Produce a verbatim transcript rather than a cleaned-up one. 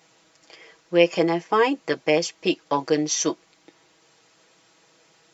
Where Can I Find The Best Pig Organ Soup